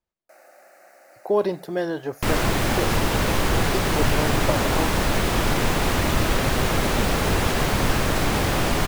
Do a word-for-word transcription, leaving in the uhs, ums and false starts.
According to manager Frank Smith, it was owned by Alton.